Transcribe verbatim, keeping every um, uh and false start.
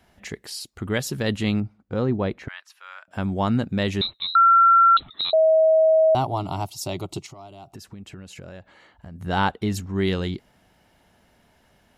metrics: progressive edging, early weight transfer, and one that measures... That one, I have to say, I got to try it out this winter in Australia, and that is really...